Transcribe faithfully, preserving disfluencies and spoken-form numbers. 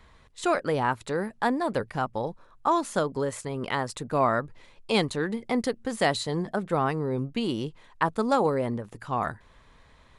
Shortly after, another couple, also glistening as to garb, entered and took possession of drawing room B at the lower end of the car.